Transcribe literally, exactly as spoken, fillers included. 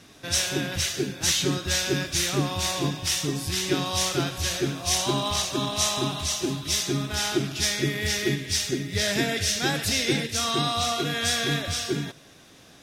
نشده بیام زیارت آقا، میدونم که این یه حکمتی داره.